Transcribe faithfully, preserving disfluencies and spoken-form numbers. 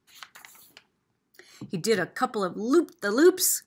He did a couple of loop the loops